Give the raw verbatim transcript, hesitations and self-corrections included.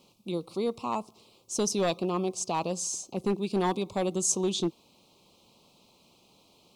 your career path, socioeconomic status. I think we can all be a part of the solution.